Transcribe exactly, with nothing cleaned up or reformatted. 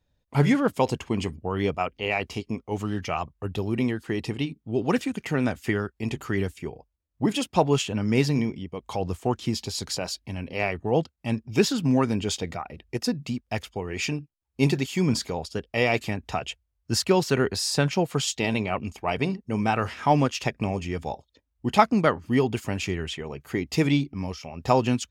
Have you ever felt a twinge of worry about A I taking over your job or diluting your creativity? Well, what if you could turn that fear into creative fuel? We've just published an amazing new ebook called The Four Keys to Success in an A I World, and this is more than just a guide. It's a deep exploration into the human skills that A I can't touch, the skills that are essential for standing out and thriving, no matter how much technology evolves. We're talking about real differentiators here, like creativity, emotional intelligence,